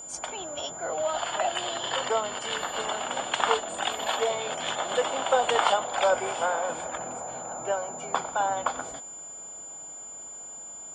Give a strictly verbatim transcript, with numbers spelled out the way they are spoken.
Screen maker walk for me. We're going to County Kids today, looking for the Chump Clubby ones. I'm going to find